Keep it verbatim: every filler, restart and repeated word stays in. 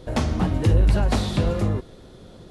My nerves are so